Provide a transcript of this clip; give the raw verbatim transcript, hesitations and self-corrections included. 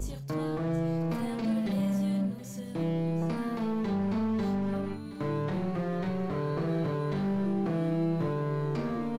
Tire-toi, ferme les yeux, nous serons là.